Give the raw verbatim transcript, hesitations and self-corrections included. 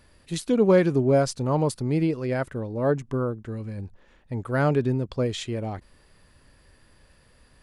She stood away to the west, and almost immediately after a large berg drove in and grounded in the place she had occupied.